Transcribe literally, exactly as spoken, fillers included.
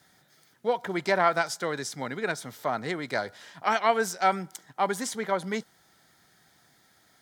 What can we get out of that story this morning? We're going to have some fun. Here we go. I, I was, um, I was this week. I was meeting.